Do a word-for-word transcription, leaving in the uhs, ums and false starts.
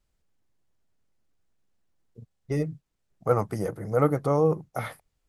Y, bueno, pilla, primero que todo, ah,